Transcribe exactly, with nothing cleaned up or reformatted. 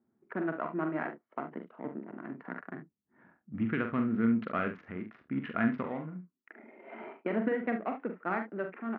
können das auch mal mehr als zwanzigtausend an einem Tag sein. Wie viele davon sind als Hate Speech einzuordnen? Ja, das werde ich ganz oft gefragt und das kann man